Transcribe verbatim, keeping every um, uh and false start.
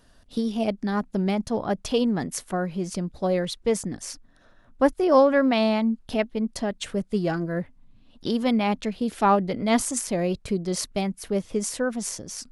He had not the mental attainments for his employer's business. But the older man kept in touch with the younger, even after he found it necessary to dispense with his services.